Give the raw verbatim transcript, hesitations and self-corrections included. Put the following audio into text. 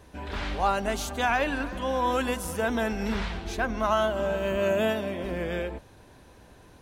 وانا اشتعل طول الزمن شمعة